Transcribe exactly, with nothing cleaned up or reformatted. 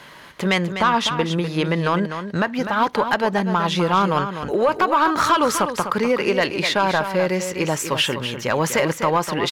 ثمانية عشر بالمية منهم ما بيتعاطوا أبدا مع جيرانهم. وطبعا خلص التقرير إلى الإشارة فارس إلى السوشيال ميديا وسائل التواصل